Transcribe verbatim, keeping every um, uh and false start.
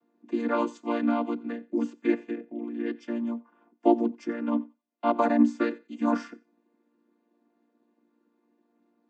dirao svoje navodne uspjehe u liječenju, povučeno, a barem se još